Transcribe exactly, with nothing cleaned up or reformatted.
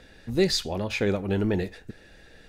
This one, I'll show you that one in a minute.